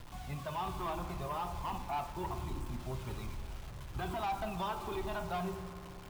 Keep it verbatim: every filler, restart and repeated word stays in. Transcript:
इन तमाम सवालों के जवाब हम आपको अपनी इस रिपोर्ट में देंगे। दरअसल आतंकवाद को लेकर अफगानिस्तान